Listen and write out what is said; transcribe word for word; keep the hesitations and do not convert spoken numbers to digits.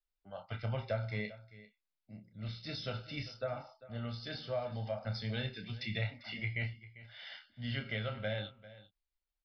Ma perché a volte anche mh, lo stesso artista nello stesso album fa canzoni praticamente tutte identiche. Dici ok, sono belle,